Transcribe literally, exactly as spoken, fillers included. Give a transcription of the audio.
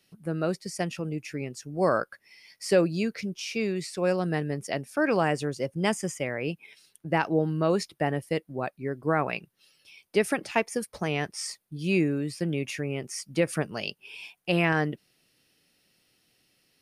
the most essential nutrients work. So you can choose soil amendments and fertilizers, if necessary, that will most benefit what you're growing. Different types of plants use the nutrients differently. And